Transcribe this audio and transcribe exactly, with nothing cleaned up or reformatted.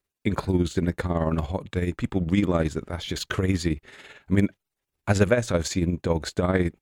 enclosed in a car on a hot day, people realize that that's just crazy. I mean, as a vet, I've seen dogs die